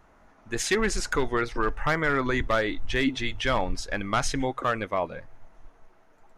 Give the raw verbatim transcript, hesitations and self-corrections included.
The series' covers were primarily by J. G. Jones and Massimo Carnevale.